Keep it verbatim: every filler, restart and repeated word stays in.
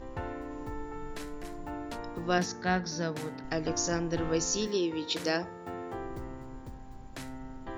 Вас как зовут? Александр Васильевич, да?